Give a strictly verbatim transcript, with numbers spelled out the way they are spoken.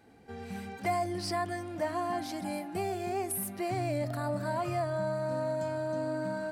Дәл жаныңда жүремес пе қалғайым.